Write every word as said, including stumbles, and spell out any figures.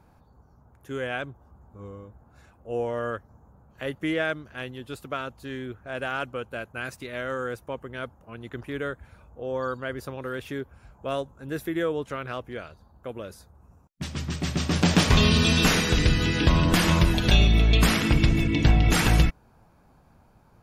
two A M uh, or eight P M and you're just about to head out, but that nasty error is popping up on your computer, or maybe some other issue. Well, in this video we'll try and help you out. God bless.